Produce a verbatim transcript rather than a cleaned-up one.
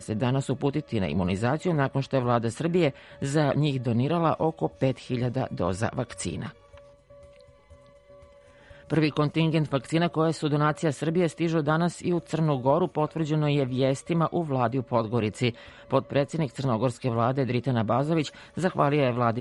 se danas uputiti na imunizaciju nakon što je vlada Srbije za njih donirala oko pet hiljada doza vakcina. Prvi kontingent vakcina koje su donacija Srbije stižu danas i u Crnu Goru, potvrđeno je vijestima u vladi u Podgorici. Potpredsjednik crnogorske vlade Dritan Abazović zahvalio je vladi